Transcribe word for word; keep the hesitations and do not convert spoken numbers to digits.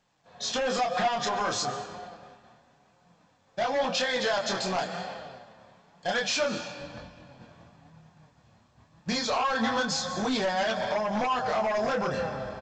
stirs up controversy. That won't change after tonight, and it shouldn't. These arguments we have are a mark of our liberty.